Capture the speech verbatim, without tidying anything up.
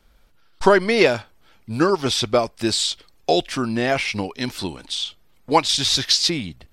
Crimea, nervous about this ultranational influence, wants to succeed